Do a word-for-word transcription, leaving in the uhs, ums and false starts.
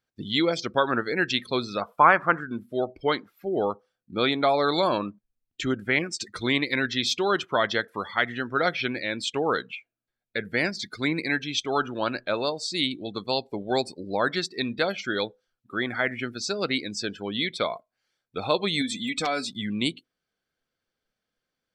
The U S Department of Energy closes a five hundred four point four million dollars loan to Advanced Clean Energy Storage Project for hydrogen production and storage. Advanced Clean Energy Storage one, L L C, will develop the world's largest industrial green hydrogen facility in central Utah. The hub will use Utah's unique